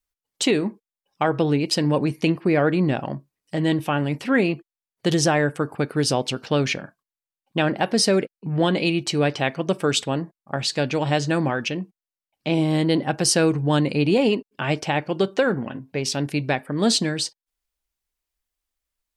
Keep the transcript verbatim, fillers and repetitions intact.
Two, our beliefs and what we think we already know. And then finally, three, the desire for quick results or closure. Now, in episode one eighty-two, I tackled the first one, our schedule has no margin. And in episode one eighty-eight, I tackled the third one based on feedback from listeners.